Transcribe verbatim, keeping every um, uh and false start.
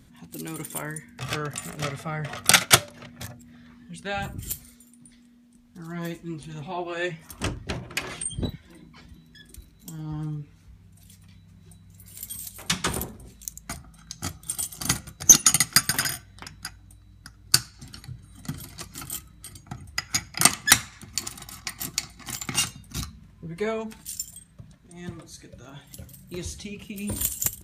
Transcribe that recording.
have the notifier, or not notifier. There's that. All right, into the hallway. Um, here we go. And let's get the E S T key.